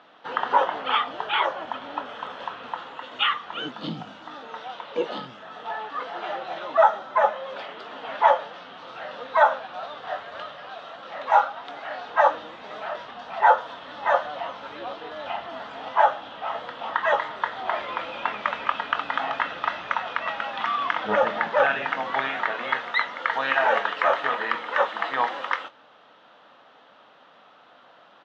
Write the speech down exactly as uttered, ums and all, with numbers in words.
Los ejemplares no pueden salir fuera del espacio de exposición.